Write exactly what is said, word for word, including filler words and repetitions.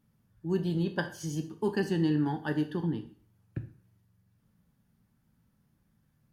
Houdini participe occasionnellement à des tournées.